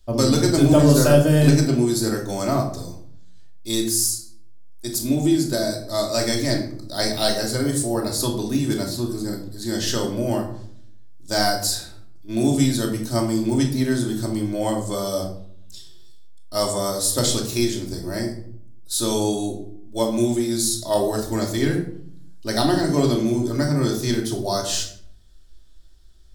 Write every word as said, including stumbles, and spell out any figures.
Um, but look at the, the movies that are, look at the movies that are going out though. It's it's movies that uh, like again I like I said it before and I still believe it. I still think it's gonna it's gonna show more that movies are becoming movie theaters are becoming more of a of a special occasion thing, right? So what movies are worth going to theater? Like I'm not gonna go to the movie. I'm not gonna go to the theater to watch